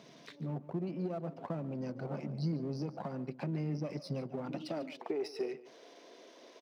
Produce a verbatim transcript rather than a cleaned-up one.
Ni ukuri iyaba twamenyaga byibuze kwandika neza ikinyarwanda cyacu twese.